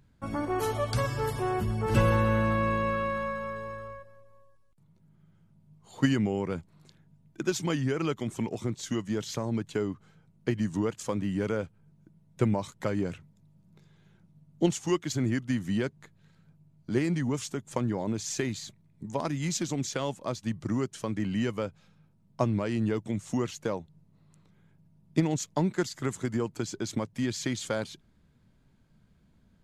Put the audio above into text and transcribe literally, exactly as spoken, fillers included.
Goeiemôre. Dit is my heerlik om vanoggend so weer saam met jou uit die woord van die Here te mag kuier. Ons fokus in hierdie week lê in die hoofstuk van Johannes ses, waar Jesus homself as die brood van die lewe aan my en jou kom voorstel. En ons ankerskrifgedeeltes is Matteus ses vers